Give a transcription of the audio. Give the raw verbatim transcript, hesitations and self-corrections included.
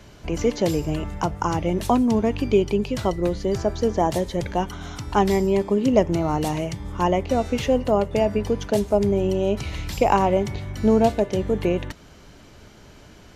से चली गईं। अब आर्यन और नोरा की डेटिंग की खबरों से सबसे ज़्यादा झटका अनन्या को ही लगने वाला है। हालांकि ऑफिशियल तौर पे अभी कुछ कंफर्म नहीं है कि आर्यन नोरा फतेही को डेट